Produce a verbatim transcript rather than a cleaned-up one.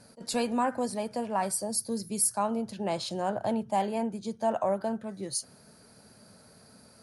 The trademark was later licensed to Viscount International, an Italian digital organ producer.